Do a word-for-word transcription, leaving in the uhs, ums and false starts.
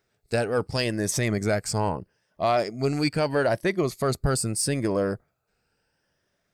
that are playing the same exact song. Uh, when we covered, I think it was First Person Singular,